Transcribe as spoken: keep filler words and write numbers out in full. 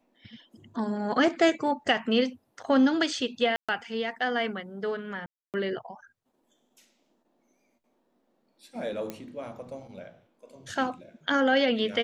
อ๋อเอ้ยแต่กูกัดนี้คนต้องไปฉีดยาบาดทะยักอะไรเหมือนโดนหมาเลยเหรอใช่เราคิดว่าก็ต้องแหละก็ต้องครับฉีดแหละอ้าวแล้วอย่างนี้แต่